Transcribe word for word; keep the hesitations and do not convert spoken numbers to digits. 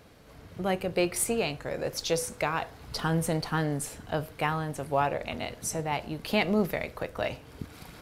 like a big sea anchor that's just got tons and tons of gallons of water in it so that you can't move very quickly.